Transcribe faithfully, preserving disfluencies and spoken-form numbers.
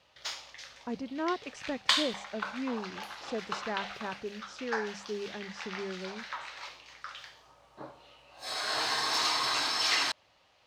"I did not expect this of you," said the staff captain seriously and severely.